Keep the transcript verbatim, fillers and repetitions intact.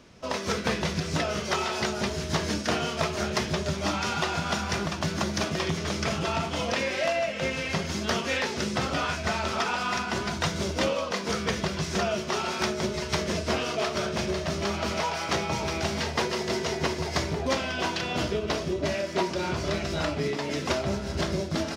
Eu não puder pisar mais na avenida.